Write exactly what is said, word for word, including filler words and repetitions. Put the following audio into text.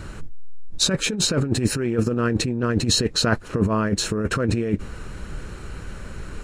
Section seventy-three of the nineteen ninety-six Act provides for a twenty-eight